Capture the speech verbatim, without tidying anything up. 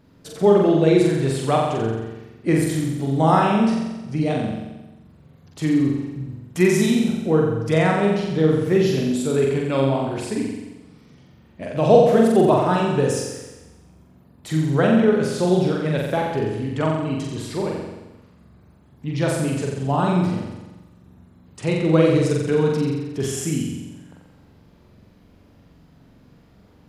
This portable laser disruptor is to blind the enemy, to dizzy or damage their vision so they can no longer see. The whole principle behind this, to render a soldier ineffective, you don't need to destroy him. You just need to blind him, take away his ability to see.